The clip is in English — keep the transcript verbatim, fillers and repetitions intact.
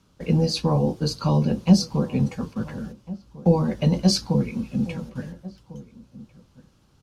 in this role is called an escort interpreter or an escorting interpreter.